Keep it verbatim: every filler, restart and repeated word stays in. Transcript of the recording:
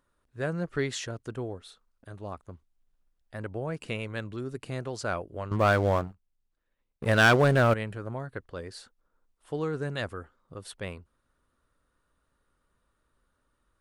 Then the priest shut the doors and locked them, and a boy came and blew the candles out one by one, and I went out into the marketplace, fuller than ever of Spain.